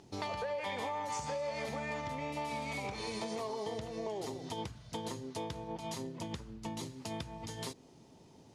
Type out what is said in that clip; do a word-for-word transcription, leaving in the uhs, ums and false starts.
My baby won't stay with me no more.